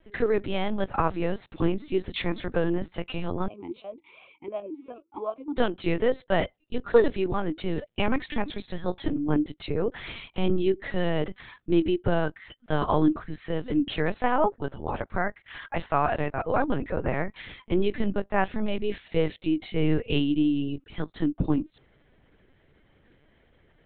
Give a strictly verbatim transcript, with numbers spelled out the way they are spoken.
Caribbean with Avios points, use the transfer bonus to Kehalani mentioned. And then some, a lot of people don't do this, but you could if you wanted to. Amex transfers to Hilton one to two, and you could maybe book the all-inclusive in Curacao with a water park. I saw it, I thought, oh, I want to go there. And you can book that for maybe fifty to eighty Hilton points